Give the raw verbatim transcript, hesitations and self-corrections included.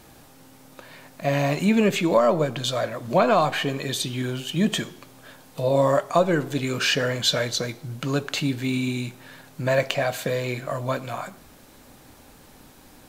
And even if you are a web designer, one option is to use YouTube or other video sharing sites like Blip T V, MetaCafe, or whatnot.